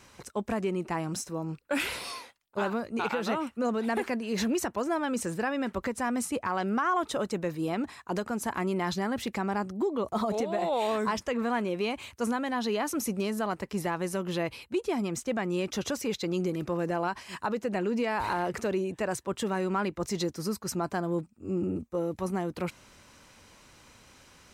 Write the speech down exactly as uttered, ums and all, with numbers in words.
opradený tajomstvom. Lebo, a, že, lebo napríklad, že my sa poznáme, my sa zdravíme, pokecáme si, ale málo čo o tebe viem a dokonca ani náš najlepší kamarát Google o tebe oh. až tak veľa nevie. To znamená, že ja som si dnes dala taký záväzok, že vyťahnem z teba niečo, čo si ešte nikde nepovedala, aby teda ľudia, ktorí teraz počúvajú, mali pocit, že tú Zuzku Smatanovú poznajú trošku